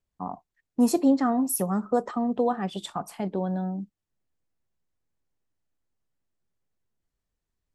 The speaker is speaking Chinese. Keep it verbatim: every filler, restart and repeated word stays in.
哦，你是平常喜欢喝汤多还是炒菜多呢？